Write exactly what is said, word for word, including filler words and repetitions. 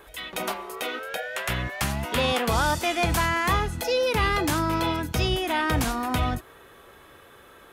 Le ruote del bus girano, girano.